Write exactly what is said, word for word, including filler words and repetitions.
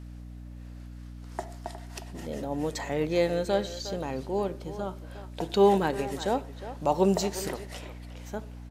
네, 너무 잘게는 써주지 말고 이렇게 해서 도톰하게, 그죠? 먹음직스럽게.